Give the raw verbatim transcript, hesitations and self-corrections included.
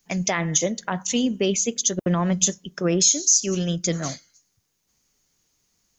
and tangent are three basic trigonometric equations you'll need to know.